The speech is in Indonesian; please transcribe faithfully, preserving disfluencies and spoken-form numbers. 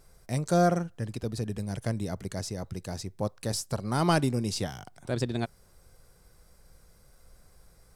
Anchor, dan kita bisa didengarkan di aplikasi-aplikasi podcast ternama di Indonesia. Kita bisa didengar